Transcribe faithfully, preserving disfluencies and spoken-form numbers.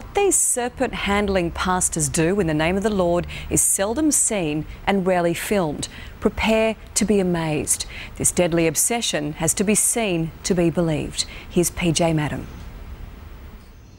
these serpent-handling pastors do in the name of the Lord is seldom seen and rarely filmed. Prepare to be amazed. This deadly obsession has to be seen to be believed. Here's P J Madam.